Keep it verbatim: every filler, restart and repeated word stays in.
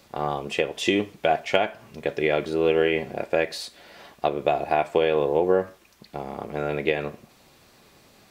Um, channel two, backtrack. You got the auxiliary F X up about halfway, a little over. Um, and then again,